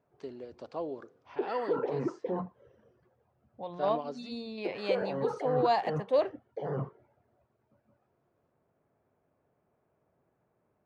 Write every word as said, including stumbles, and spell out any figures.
التطور، حققوا إنجاز. فاهمة والله قصدي؟ يعني بُص، هو أتاتورك